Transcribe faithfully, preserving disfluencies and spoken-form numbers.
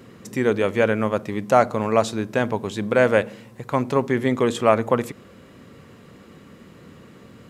Il tiro di avviare nuove attività con un lasso di tempo così breve e con troppi vincoli sulla riqualificazione.